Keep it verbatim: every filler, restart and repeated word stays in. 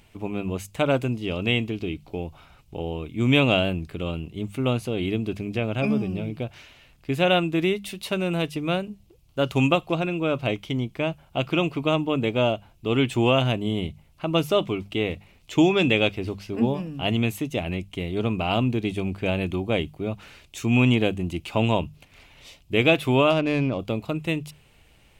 보면 뭐 스타라든지 연예인들도 있고 뭐 유명한 그런 인플루언서 이름도 등장을 하거든요. 음. 그러니까 그 사람들이 추천은 하지만 나 돈 받고 하는 거야 밝히니까 아 그럼 그거 한번 내가 너를 좋아하니 한번 써볼게. 좋으면 내가 계속 쓰고 음. 아니면 쓰지 않을게. 이런 마음들이 좀 그 안에 녹아 있고요. 주문이라든지 경험. 내가 좋아하는 어떤 컨텐츠